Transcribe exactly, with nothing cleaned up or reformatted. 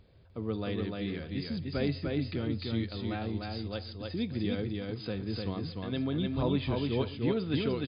a related, a related video. This is this basically, is basically going, going to allow you to select a specific video, video say this, say one, this one, and then when and you then publish, publish your short, viewers of the short